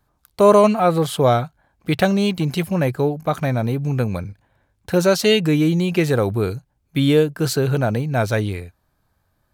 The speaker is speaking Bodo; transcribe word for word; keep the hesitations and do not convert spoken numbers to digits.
तरण आदर्शआ बिथांनि दिन्थिफुंनायखौ बाख्नायनानै बुंदोंमोन, "थोजासे गैयैनि गेजेरावबो, बियो गोसो होनानै नाजायो।"